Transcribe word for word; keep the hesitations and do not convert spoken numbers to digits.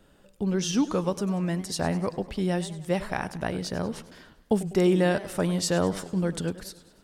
onderzoeken wat de momenten zijn waarop je juist weggaat bij jezelf of delen van jezelf onderdrukt